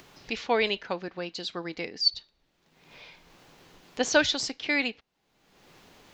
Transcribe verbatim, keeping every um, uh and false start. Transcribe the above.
before any COVID wages were reduced. The Social Security